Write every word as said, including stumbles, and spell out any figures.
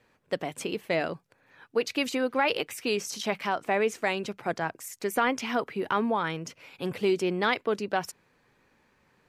the better you feel, which gives you a great excuse to check out Very's range of products designed to help you unwind, including night body butter,